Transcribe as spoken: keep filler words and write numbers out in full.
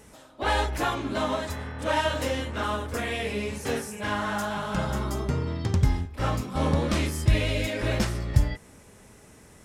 Welcome, Lord, dwell in our praises now.